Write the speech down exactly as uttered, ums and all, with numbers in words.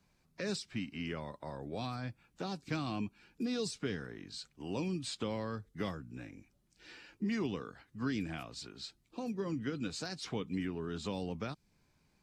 S P E R R Y dot com, Neil Sperry's Lone Star Gardening. Mueller Greenhouses. Homegrown goodness, that's what Mueller is all about.